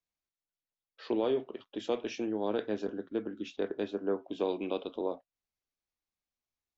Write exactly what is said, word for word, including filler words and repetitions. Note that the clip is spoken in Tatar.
Шулай ук икътисад өчен югары әзерлекле белгечләр әзерләү күз алдында тотыла.